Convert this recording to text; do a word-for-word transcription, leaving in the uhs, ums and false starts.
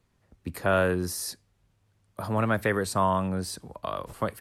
because one of my favorite songs, uh,